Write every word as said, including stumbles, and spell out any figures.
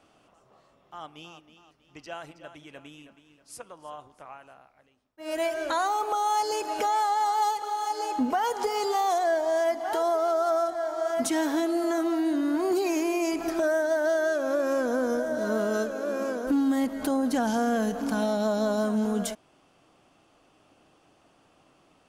आमीन बिजाहि नबील अमीन सल्लल्लाहु तआला अलैहि। मेरे आमाल का बदला तो जहन्नम ही था, मैं तो जाता मुझे